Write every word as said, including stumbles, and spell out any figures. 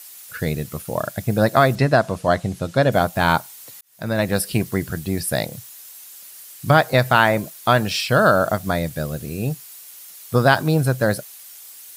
created before. I can be like, oh, I did that before. I can feel good about that. And then I just keep reproducing. But if I'm unsure of my ability, well, that means that there's